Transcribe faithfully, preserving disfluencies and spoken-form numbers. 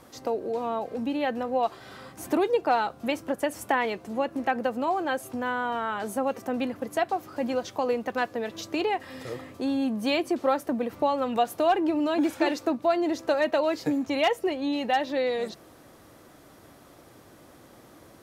что убери одного сотрудника, весь процесс встанет. Вот не так давно у нас на завод автомобильных прицепов ходила школа-интернат номер четыре, так. и дети просто были в полном восторге. Многие сказали, что поняли, что это очень интересно, и даже...